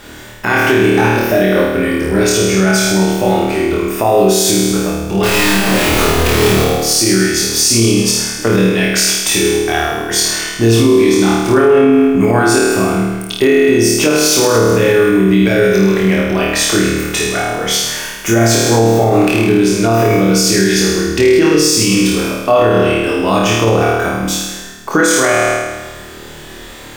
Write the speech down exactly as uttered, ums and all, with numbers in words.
After the apathetic opening, the rest of Jurassic World Fallen Kingdom follows suit with a bland and predictable series of scenes for the next two hours. This movie is not thrilling, nor is it fun. It is just sort of there and would be better than looking at a blank screen for two hours. Jurassic World Fallen Kingdom is nothing but a series of ridiculous scenes with utterly illogical outcomes. Chris Pratt.